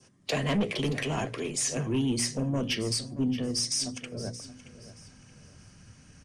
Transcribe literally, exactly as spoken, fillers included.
dynamic link libraries, arrays, or modules on Windows software.